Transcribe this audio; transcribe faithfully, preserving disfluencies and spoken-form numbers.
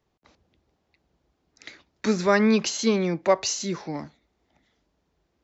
позвони ксению по психу